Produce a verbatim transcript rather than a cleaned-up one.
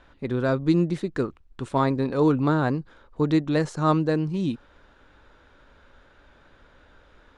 it would have been difficult to find an old man who did less harm than he.